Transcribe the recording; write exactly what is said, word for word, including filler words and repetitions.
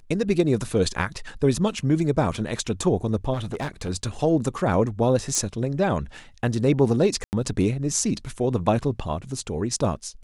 In the beginning of the first act, there is much moving about and extra talk on the part of the actors to hold the crowd while it is settling down, and enable the latecomer to be in his seat before the vital part of the story starts.